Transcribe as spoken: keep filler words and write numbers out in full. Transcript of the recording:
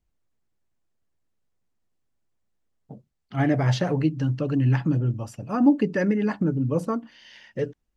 انا بعشقه جدا طاجن اللحمه بالبصل. اه ممكن تعملي لحمه بالبصل.